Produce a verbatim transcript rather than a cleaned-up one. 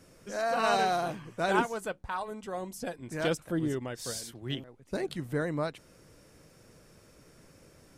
Yeah, that, that is, was a palindrome sentence yeah, just for you, my friend. Sweet. Thank you very much.